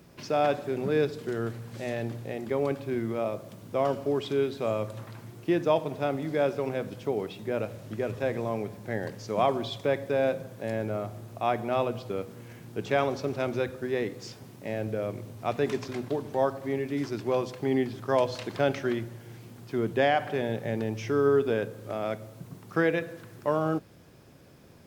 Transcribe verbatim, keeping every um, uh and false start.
decide to enlist or and and go into uh, the armed forces, uh, kids, oftentimes you guys don't have the choice. You gotta you gotta tag along with your parents. So I respect that, and uh, I acknowledge the the challenge sometimes that creates. And um, I think it's important for our communities as well as communities across the country to adapt and, and ensure that uh, credit earned